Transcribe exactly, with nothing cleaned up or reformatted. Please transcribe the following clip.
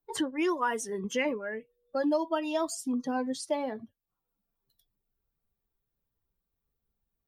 to realize it in January, but nobody else seemed to understand.